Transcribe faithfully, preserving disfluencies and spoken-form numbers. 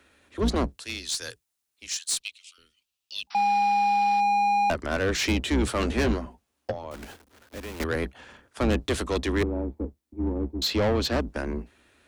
He was not pleased that he should speak of her. For that matter, she too found him odd. At any rate, found it difficult to realize that he was as he always had been.